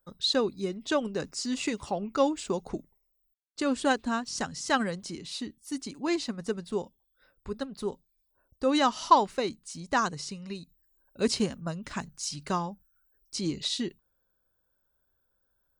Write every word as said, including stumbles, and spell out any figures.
受严重的资讯鸿沟所苦。就算他想向人解释自己为什么这么做不那么做，都要耗费极大的心力，而且门槛极高。解释